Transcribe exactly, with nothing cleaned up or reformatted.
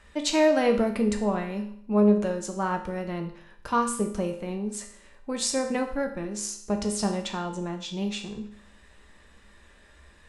In the chair lay a broken toy, one of those elaborate and costly playthings which serve no purpose but to stun a child's imagination.